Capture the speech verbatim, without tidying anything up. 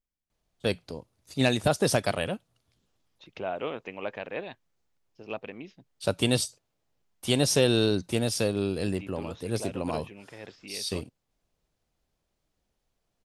Perfecto. ¿Finalizaste esa carrera? Sí, claro, tengo la carrera. Esa es la premisa. O sea, tienes, tienes el, tienes el, el El título, diploma, sí, eres claro, pero diplomado. yo nunca ejercí eso. Sí.